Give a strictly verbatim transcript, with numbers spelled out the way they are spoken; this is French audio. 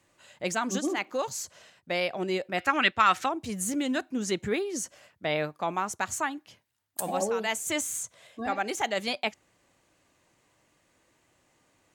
Exemple, juste mm-hmm. la course, ben on est, mettons, on n'est pas en forme, puis dix minutes nous épuisent, ben on commence par cinq. On oh. va se rendre à six. Ouais. À un moment donné, ça devient... Ex-